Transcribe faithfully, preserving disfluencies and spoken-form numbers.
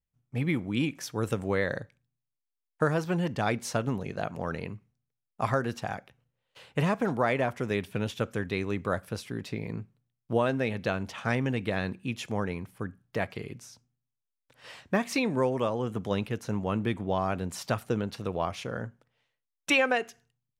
maybe weeks worth of wear. Her husband had died suddenly that morning. A heart attack. It happened right after they had finished up their daily breakfast routine, one they had done time and again each morning for decades. Maxine rolled all of the blankets in one big wad and stuffed them into the washer. Damn it!